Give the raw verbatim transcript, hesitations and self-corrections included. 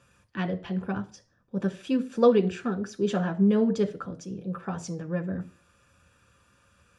added Pencroft. "With a few floating trunks we shall have no difficulty in crossing the river."